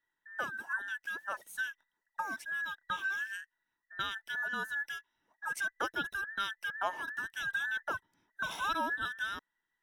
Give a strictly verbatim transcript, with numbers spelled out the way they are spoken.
انگارے کے ہاتھ سے آج میری پہلی ہی ایک کے ملازم کی مجھے پکڑ کر ایک کے باہر دھکیل دینے پر میں حیران رہ گیا۔